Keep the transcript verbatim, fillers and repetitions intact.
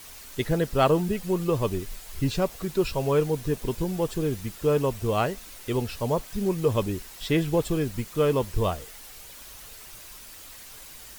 এখানে প্রারম্ভিক মূল্য হবে হিসাবকৃত সময়ের মধ্যে প্রথম বছরের বিক্রয়লব্ধ আয় এবং সমাপ্তি মূল্য হবে শেষ বছরের বিক্রয়লব্ধ আয়।